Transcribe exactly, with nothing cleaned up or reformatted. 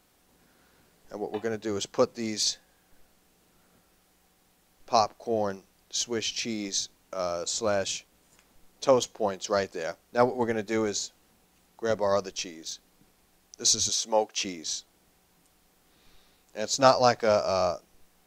And what we're going to do is put these popcorn Swiss cheese uh, slash toast points right there. Now what we're going to do is grab our other cheese. This is a smoked cheese. And it's not like a, a